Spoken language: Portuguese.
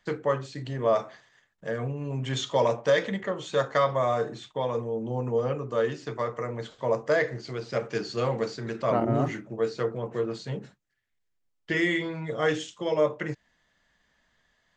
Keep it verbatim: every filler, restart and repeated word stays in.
você pode seguir lá. É um de escola técnica, você acaba a escola no nono ano, daí você vai para uma escola técnica, você vai ser artesão, vai ser metalúrgico, vai ser alguma coisa assim. Tem a escola